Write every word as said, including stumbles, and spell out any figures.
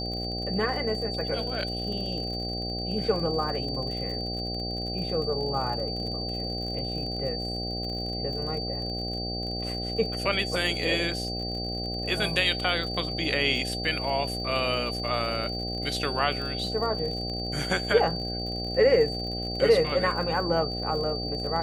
not in a sense like you know a, he he shows a lot of emotion. He shows a lot of emotion, and she just she doesn't like that. The funny thing is, isn't Daniel Tiger supposed to be a spin-off of uh, Mister Rogers? Mister Rogers. Yeah, it is. It That's is, funny. And I, I mean, I love I love Mister Rogers.